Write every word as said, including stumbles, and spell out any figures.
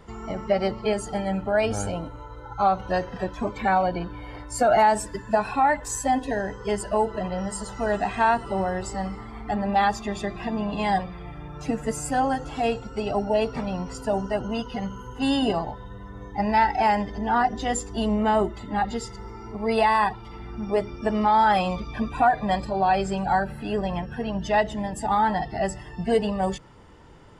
but it is an embracing right. of the, the totality. So as the heart center is opened, and this is where the Hathors and, and the masters are coming in to facilitate the awakening so that we can feel and that and not just emote, not just react with the mind, compartmentalizing our feeling and putting judgments on it as good emotion.